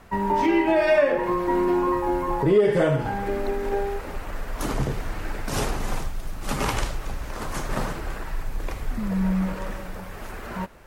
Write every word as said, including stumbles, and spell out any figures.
Cine? Prieten!